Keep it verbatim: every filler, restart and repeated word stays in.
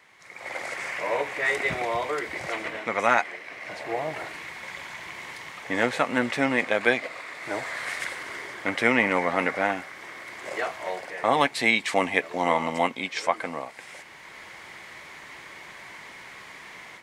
Okay, then Walter, if you're coming down. Look at that. That's Walter. You know something, them tuna ain't that big. No. Them tuna ain't over a hundred pounds. Yeah, okay. I like to see each one hit one on the one, each fucking rod.